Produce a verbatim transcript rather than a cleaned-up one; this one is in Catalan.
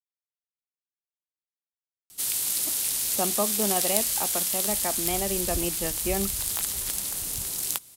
Tampoc dóna dret a percebre cap mena d'indemnitzacions.